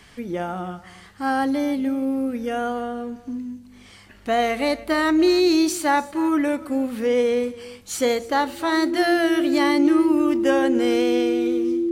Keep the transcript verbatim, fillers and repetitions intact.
Alléluia, Alléluia. Père et ta mise à poule couvée, c'est afin de rien nous donner.